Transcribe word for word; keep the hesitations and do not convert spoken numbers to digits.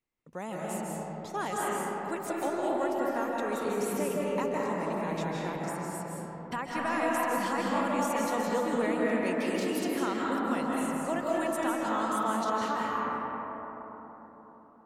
brands. Plus, quits only works for factories that use safe, ethical manufacturing practices. Pack your bags with high-quality essentials you'll be wearing for vacations to come with Quince. Go to quince dot com slash pack.